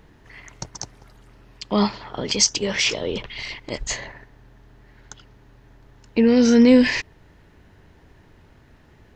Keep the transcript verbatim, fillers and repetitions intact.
Well, I'll just go show you it. You know the new